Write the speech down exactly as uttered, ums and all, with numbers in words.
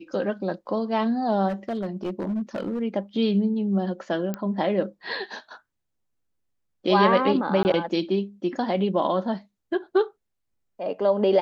Chị cũng rất là cố gắng, ờ, có lần chị cũng thử đi tập gym nhưng mà thực sự là không thể được. Chị giờ Quá bây, bây giờ mệt. chị chỉ chỉ có thể đi bộ thôi. Thiệt luôn, đi